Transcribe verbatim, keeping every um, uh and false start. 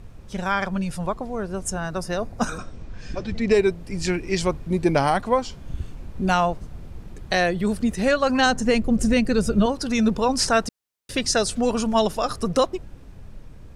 Je rare manier van wakker worden, dat, uh, dat wel. Had u het idee dat het iets is wat niet in de haak was? Nou, uh, je hoeft niet heel lang na te denken om te denken dat een auto die in de brand staat, die fik staat 's morgens om half acht, dat dat niet